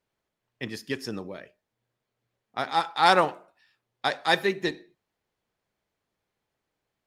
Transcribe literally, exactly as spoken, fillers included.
and just gets in the way. I, I, I don't, I, I think that